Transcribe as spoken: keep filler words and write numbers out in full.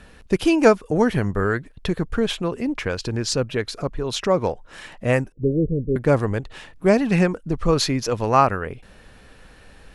The King of Württemberg took a personal interest in his subjects' uphill struggle, and the Württemberg government granted him the proceeds of a lottery.